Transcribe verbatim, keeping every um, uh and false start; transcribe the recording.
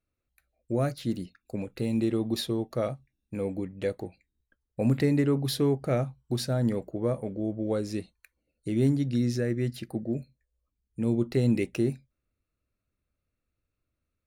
Waakiri ku mutendera ogusooka n'oguddako. Omutendera ogusooka gusaanye okuba ogw'obuwaze, ebyenjigiriza eby'ekikugu n'obutendeke